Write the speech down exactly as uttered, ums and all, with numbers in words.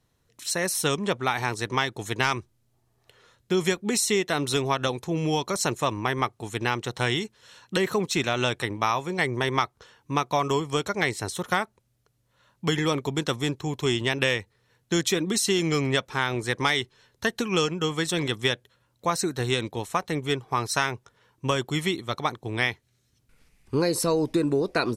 sẽ sớm nhập lại hàng dệt may của Việt Nam. Từ việc Big C tạm dừng hoạt động thu mua các sản phẩm may mặc của Việt Nam cho thấy, đây không chỉ là lời cảnh báo với ngành may mặc mà còn đối với các ngành sản xuất khác. Bình luận của biên tập viên Thu Thùy nhan đề: từ chuyện Big C ngừng nhập hàng dệt may, thách thức lớn đối với doanh nghiệp Việt, qua sự thể hiện của phát thanh viên Hoàng Sang. Mời quý vị và các bạn cùng nghe. Ngay sau tuyên bố tạm